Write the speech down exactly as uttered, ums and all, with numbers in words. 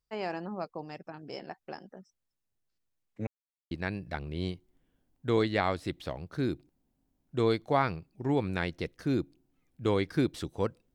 Y ahora nos va a comer también las plantas. นั้นดังนี้โดยยาวสิบสองคืบโดยกว้างร่วมในเจ็ดคืบโดยคืบสุคต